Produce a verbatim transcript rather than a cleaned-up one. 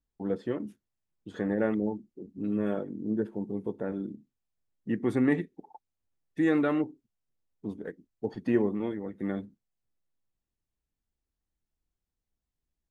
población, pues genera, ¿no? Una, un descontrol total. Y pues en México sí andamos pues, positivos, ¿no? Digo, al final.